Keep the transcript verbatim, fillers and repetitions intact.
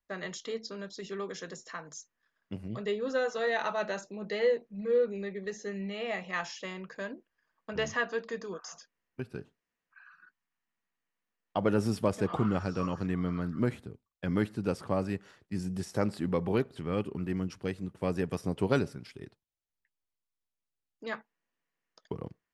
dann entsteht so eine psychologische Distanz. Mhm. Und der User soll ja aber das Modell mögen, eine gewisse Nähe herstellen können. Und mhm. deshalb wird geduzt. Richtig. Aber das ist, was der Kunde halt dann auch in dem Moment möchte. Er möchte, dass quasi diese Distanz überbrückt wird und dementsprechend quasi etwas Naturelles entsteht. Ja. Oder?